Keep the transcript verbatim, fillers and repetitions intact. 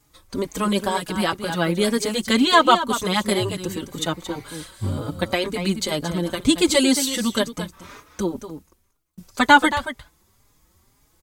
तो मित्रों ने कहा कि भाई आपका जो आइडिया था चलिए करिए, अब आप कुछ नया करेंगे तो फिर कुछ आपको आपका टाइम भी बीत जाएगा। मैंने कहा ठीक है चलिए शुरू करते हैं। तो फटाफट